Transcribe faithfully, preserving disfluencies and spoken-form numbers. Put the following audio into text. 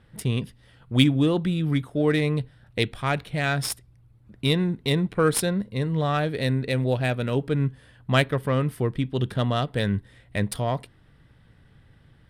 eighteenth, we will be recording a podcast in in person, in live, and, and we'll have an open microphone for people to come up and, and talk.